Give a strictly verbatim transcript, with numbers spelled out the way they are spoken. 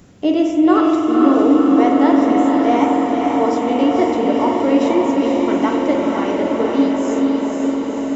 It is not known whether his death was related to the operations being conducted by the police.